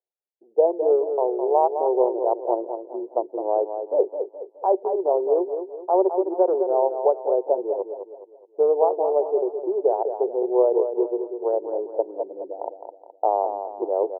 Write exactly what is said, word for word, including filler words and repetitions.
then you're a lot more willing at that point to do something like, hey, I can email you. I want to send you a better email. What should I send you? They're a lot more likely to do that than they would if you're just randomly sending them an email. Um, you know,